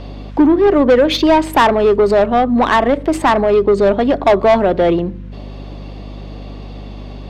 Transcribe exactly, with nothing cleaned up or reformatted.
گروه رو به رشدی از سرمایه‌گذارها معرف به سرمایه‌گذارهای آگاه را داریم.